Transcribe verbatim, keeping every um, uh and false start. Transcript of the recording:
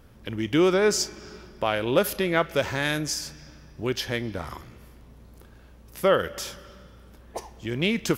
And we do this by lifting up the hands which hang down. Third, you need to